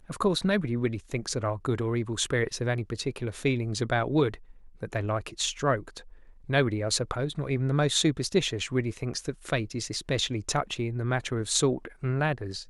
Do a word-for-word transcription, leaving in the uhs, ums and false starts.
Of course, nobody really thinks that our good or evil spirits have any particular feelings about wood, that they like it stroked. Nobody, I suppose, not even the most superstitious, really thinks that fate is especially touchy in the matter of salt and ladders.